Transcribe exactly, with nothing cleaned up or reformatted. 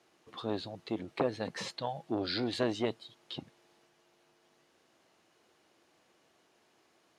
Représenter le Kazakhstan aux Jeux asiatiques.